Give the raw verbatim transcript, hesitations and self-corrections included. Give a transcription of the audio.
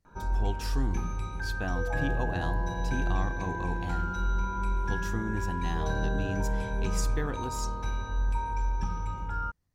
Poltroon, spelled P O L T R O O N. Poltroon is a noun that means a spiritless